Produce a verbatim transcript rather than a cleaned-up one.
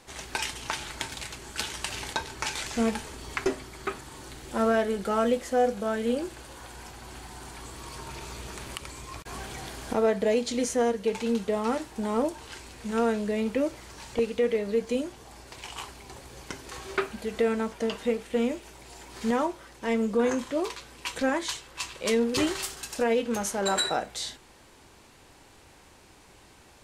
So our garlics are boiling. Our dry chilies are getting dark now. Now I am going to take it out everything. To turn off the flame. Now I am going to crush every fried masala part.